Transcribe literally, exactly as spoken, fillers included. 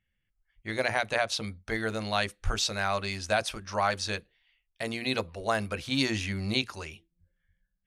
You're going to have to have some bigger than life personalities. That's what drives it. And you need a blend, but he is uniquely